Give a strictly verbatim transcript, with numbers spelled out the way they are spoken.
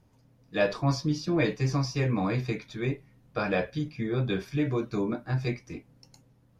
La transmission est essentiellement effectuée par la piqûre de phlébotomes infectés.